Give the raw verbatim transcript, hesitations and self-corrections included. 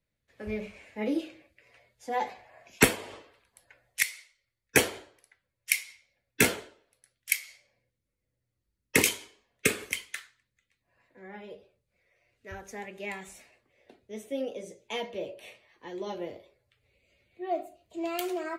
Okay, ready, set. All right, now it's out of gas. This thing is epic. I love it. Ruth, can I knock